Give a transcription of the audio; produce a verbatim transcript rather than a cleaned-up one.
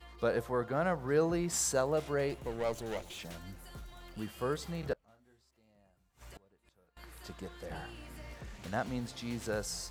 But if we're going to really celebrate the resurrection, we first need to understand what it took to get there. And that means Jesus